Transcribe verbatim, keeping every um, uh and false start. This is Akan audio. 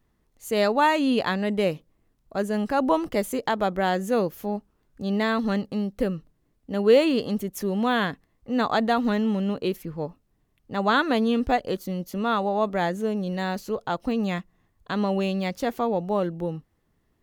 Sɛ wɔayi ano dɛ, ɔdze nkabom kɛse aba Brazilfo nyinaa hɔn ntam, na woeyi ntsetsewmu a na ɔda hɔn mu no efi hɔ. Na wɔama nyimpa etuntum a wɔwɔ Brazil nyinaa nso akwannya ama woenya kyɛfa wɔ bɔɔl bɔ mu.